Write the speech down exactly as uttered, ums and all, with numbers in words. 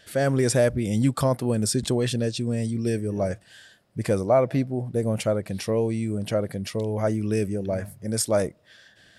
family is happy, and you comfortable in the situation that you in, you live your life. Because a lot of people, they're going to try to control you and try to control how you live your life. And it's like,